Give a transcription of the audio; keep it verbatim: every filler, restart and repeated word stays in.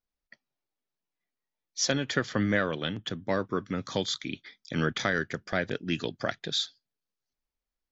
Senator from Maryland to Barbara Mikulski and retired to private legal practice.